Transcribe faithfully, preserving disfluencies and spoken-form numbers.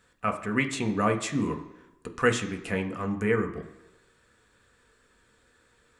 After reaching Raichur, the pressure became unbearable.